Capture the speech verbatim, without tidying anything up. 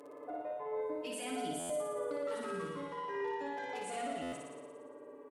Exam piece. Exam piece.